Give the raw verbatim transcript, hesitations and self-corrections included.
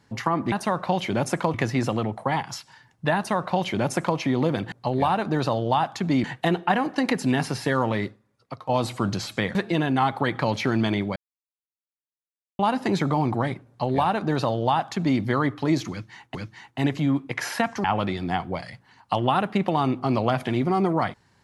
Trump. That's our culture. That's the culture because he's a little crass. That's our culture. That's the culture you live in. A lot of, there's a lot to be. And I don't think it's necessarily a cause for despair in a not great culture in many ways. A lot of things are going great. A yeah. lot of, there's a lot to be very pleased with, with. And if you accept reality in that way, a lot of people on, on the left and even on the right